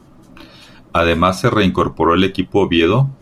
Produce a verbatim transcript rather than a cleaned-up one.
Además se reincorporó el equipo Oviedo.